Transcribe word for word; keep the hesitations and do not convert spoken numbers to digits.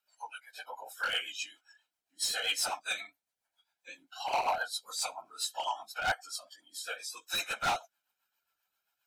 or like a typical phrase, you, you say something, then you pause, or someone responds back to something you say. So think about